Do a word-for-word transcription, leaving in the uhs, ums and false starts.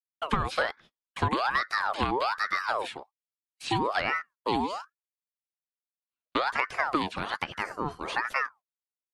这些是你们当天列的任务，请我愿意。我在逃避中的北的虎虎生风，